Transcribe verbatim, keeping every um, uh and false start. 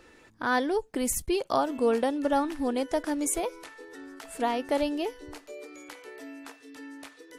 आलू क्रिस्पी और golden brown होने तक हम इसे फ्राई करेंगे।